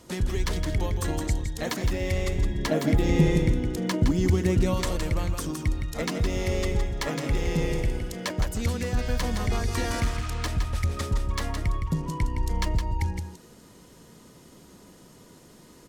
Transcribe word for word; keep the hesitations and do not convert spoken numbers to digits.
They break the bottles every day, every day. We were the girls on the run to any day, any day. The party only happen for my backyard.